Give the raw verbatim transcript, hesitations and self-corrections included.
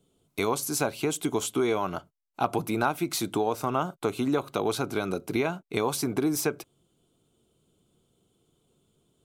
έως τις αρχές του εικοστού αιώνα, από την άφιξη του Όθωνα το χίλια οκτακόσια τριάντα τρία έως την τρίτη Σεπτεμβρίου.